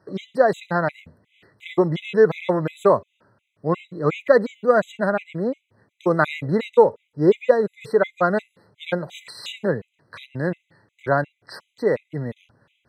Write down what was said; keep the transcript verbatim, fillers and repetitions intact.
이 자식 하나님, 또 미래를 바라보면서 오늘 여기까지 인도하신 하나님이 또 나의 미래도 예비할 것이라고 하는 이런 확신을 갖는 그러한 축제입니다.